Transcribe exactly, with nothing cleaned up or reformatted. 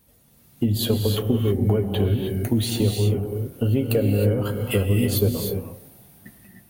Il se retrouvait boiteux, poussiéreux, ricaneur et ruisselant.